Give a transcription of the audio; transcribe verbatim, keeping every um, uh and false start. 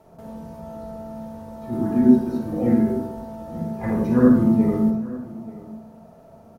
To reduce this confusion, and a germ heating